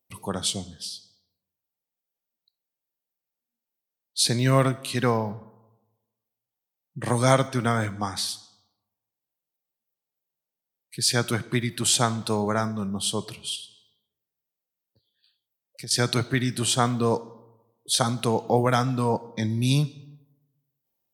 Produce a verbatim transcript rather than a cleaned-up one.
nuestros corazones. Señor, quiero rogarte una vez más que sea tu Espíritu Santo obrando en nosotros, que sea tu Espíritu Santo, Santo obrando en mí